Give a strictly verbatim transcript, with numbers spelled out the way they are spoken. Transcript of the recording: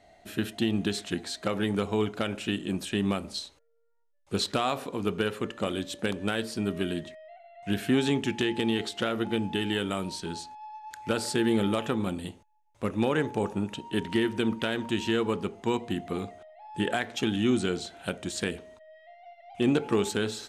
fifteen districts covering the whole country in three months. The staff of the Barefoot College spent nights in the village, refusing to take any extravagant daily allowances, thus saving a lot of money. But more important, it gave them time to hear what the poor people, the actual users, had to say. In the process,